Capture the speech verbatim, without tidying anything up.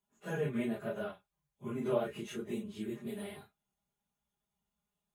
ᱛᱟᱨᱮ ᱢᱮᱱ ᱟᱠᱟᱫᱟ ᱩᱱᱤ ᱫᱚ ᱟᱨ ᱠᱤᱪᱷᱩ ᱫᱤᱱ ᱡᱤᱣᱤᱛ ᱢᱮᱱᱟᱭᱟ᱾